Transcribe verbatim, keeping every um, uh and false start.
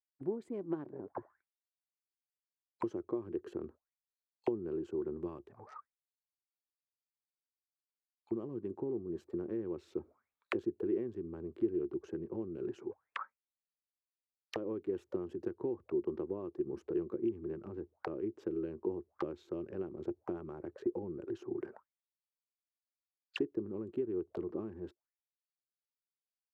Vuosien varrelta. Osa kahdeksan. Onnellisuuden vaatimus. Kun aloitin kolumnistina Eevassa, käsitteli ensimmäinen kirjoitukseni onnellisuutta. Tai oikeastaan sitä kohtuutonta vaatimusta, jonka ihminen asettaa itselleen kohottaessaan elämänsä päämääräksi onnellisuuden. Sitten olen kirjoittanut aiheesta